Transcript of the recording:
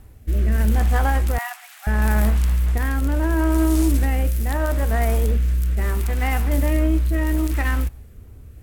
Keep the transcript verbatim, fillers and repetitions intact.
You're on the telegraphic wire. Come along, make no delay. Come from every nation, come